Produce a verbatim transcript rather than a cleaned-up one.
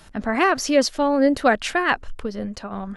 And perhaps he has fallen into a trap, put in Tom.